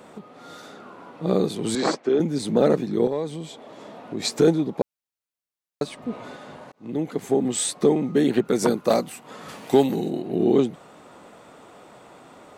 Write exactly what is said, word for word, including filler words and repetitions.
as, os estandes maravilhosos, o estande do Plástico. Nunca fomos tão bem representados como hoje.